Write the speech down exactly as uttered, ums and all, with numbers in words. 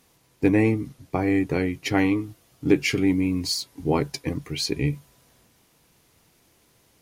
The name Baidaichiang literally means "white emperor city".